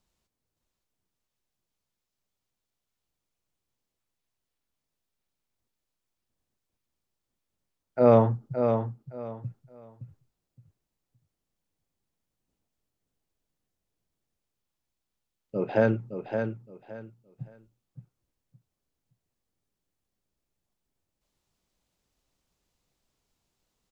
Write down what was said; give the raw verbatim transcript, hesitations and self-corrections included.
اه اه اه اه. طب حلو طب حلو طب حلو طب حلو.